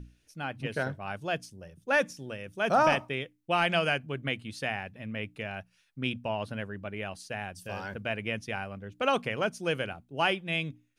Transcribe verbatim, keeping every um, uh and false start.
It's not just okay. survive. Let's live. Let's live. Let's oh. bet the. Well, I know that would make you sad and make uh, Meatballs and everybody else sad to, to bet against the Islanders. But okay, let's live it up. Lightning,